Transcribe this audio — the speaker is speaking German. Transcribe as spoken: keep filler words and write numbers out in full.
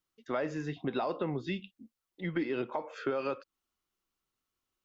weil sie sich mit lauter Musik über ihre Kopfhörer